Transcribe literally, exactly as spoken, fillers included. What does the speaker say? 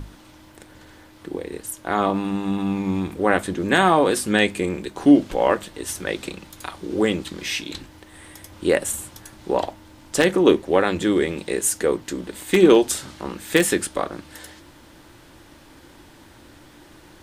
the way it is. Um, what I have to do now is making, the cool part is making a wind machine. Yes, well, take a look. What I'm doing is go to the field on the physics button.